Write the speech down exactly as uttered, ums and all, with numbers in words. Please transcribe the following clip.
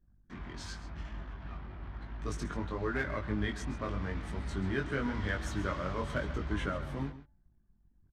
ist. Dass die Kontrolle auch im nächsten Parlament funktioniert, wir haben im Herbst wieder Eurofighter beschaffen.